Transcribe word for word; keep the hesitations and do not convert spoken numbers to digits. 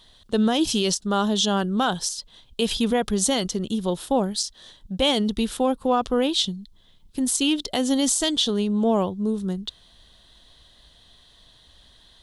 The mightiest Mahajan must, if he represent an evil force, bend before cooperation, conceived as an essentially moral movement.